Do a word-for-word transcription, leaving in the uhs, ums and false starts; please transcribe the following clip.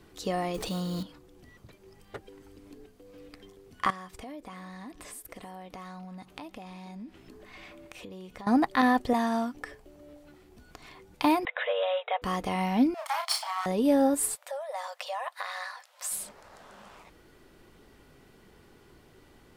Curating. After that, scroll down again, click on Upload, and create a pattern that shall use to lock your apps.